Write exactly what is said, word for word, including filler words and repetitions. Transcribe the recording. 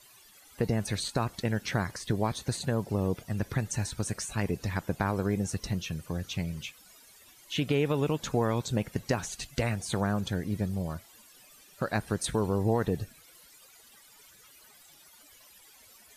The dancer stopped in her tracks to watch the snow globe, and the princess was excited to have the ballerina's attention for a change. She gave a little twirl to make the dust dance around her even more. Her efforts were rewarded.